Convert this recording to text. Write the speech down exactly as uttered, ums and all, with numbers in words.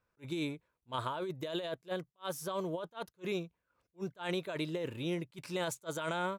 भुरगीं म्हाविद्यालयांतल्यान पास जावन वतात खरीं, पूण तांणी काडिल्लें रीण कितलें आसता जाणा?